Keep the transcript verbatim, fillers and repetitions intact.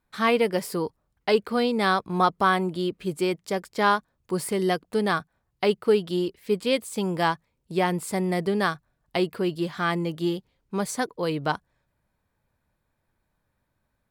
ꯍꯥꯏꯔꯒꯁꯨ ꯑꯩꯈꯣꯏꯅ ꯃꯄꯥꯟꯒꯤ ꯐꯤꯖꯦꯠ ꯆꯛꯆꯥ ꯄꯨꯁꯤꯜꯂꯛꯇꯨꯅ ꯑꯩꯈꯣꯏꯒꯤ ꯐꯤꯖꯦꯠꯁꯤꯡꯒ ꯌꯥꯟꯁꯟꯅꯗꯨꯅ ꯑꯩꯈꯣꯏꯒꯤ ꯍꯥꯟꯅꯒꯤ ꯃꯁꯛ ꯑꯣꯏꯕ